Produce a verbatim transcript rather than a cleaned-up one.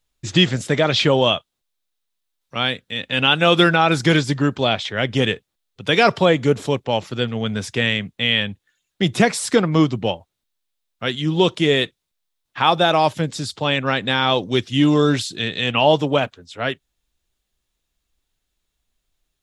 This defense, they got to show up, right? And, and I know they're not as good as the group last year. I get it. But they got to play good football for them to win this game. And, I mean, Texas is going to move the ball, right? You look at how that offense is playing right now with Ewers and, and all the weapons, right?